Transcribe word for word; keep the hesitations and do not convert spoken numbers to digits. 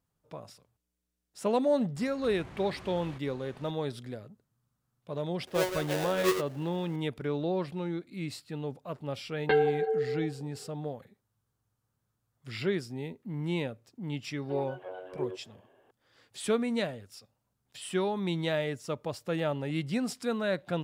запасов. Соломон делает то, что он делает, на мой взгляд, потому что понимает одну непреложную истину в отношении жизни самой. В жизни нет ничего прочного. Все меняется. Все меняется постоянно. Единственная константа